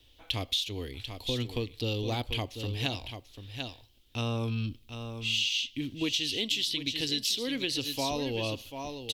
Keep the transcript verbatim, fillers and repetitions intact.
Top story, top quote story, unquote, the quote laptop unquote, the from hell, laptop from hell. Um, um, sh- which is interesting which because is interesting it sort of is a follow up follow